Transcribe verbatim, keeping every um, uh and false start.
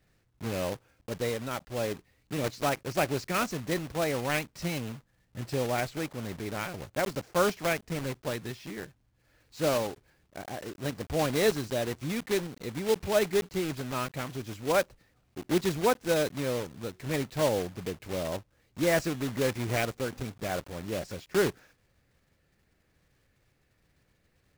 you know, but they have not played. You know, it's like it's like Wisconsin didn't play a ranked team until last week when they beat Iowa. That was the first ranked team they played this year. So I think the point is is that if you can, if you will play good teams in non-conference, which is what, which is what the you know the committee told the Big twelve. Yes, it would be good if you had a thirteenth data point. Yes, that's true.